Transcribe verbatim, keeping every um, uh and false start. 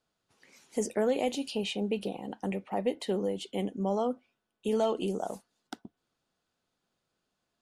His early education began under private tutelage in Molo, Iloilo.